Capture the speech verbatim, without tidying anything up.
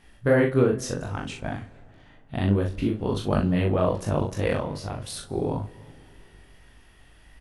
"Very good," said the hunchback, "and with pupils one may well tell tales out of school."